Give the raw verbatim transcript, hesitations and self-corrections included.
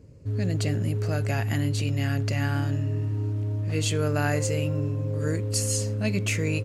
I'm going to gently plug our energy now down, visualizing roots like a tree